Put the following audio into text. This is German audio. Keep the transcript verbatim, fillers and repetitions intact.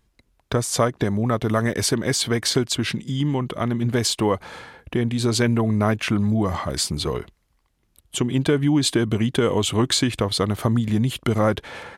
Das zeigt der monatelange S M S-Wechsel zwischen ihm und einem Investor, der in dieser Sendung Nigel Moore heißen soll. Zum Interview ist der Brite aus Rücksicht auf seine Familie nicht bereit,